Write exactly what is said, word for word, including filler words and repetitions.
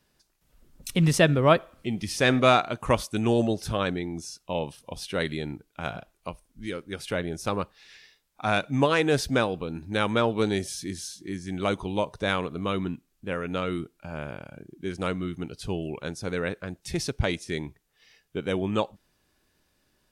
In December, right? In December, across the normal timings of Australian uh, of the, the Australian summer, uh, minus Melbourne. Now, Melbourne is is is in local lockdown at the moment. There are no uh, there's no movement at all, and so they're anticipating that there will not